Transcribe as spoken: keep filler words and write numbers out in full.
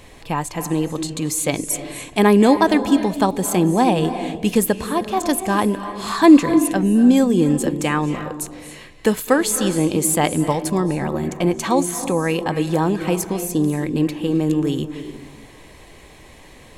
podcast has been able to do since. And I know other people felt the same way because the podcast has gotten hundreds of millions of downloads. The first season is set in Baltimore, Maryland, and it tells the story of a young high school senior named Hae Min Lee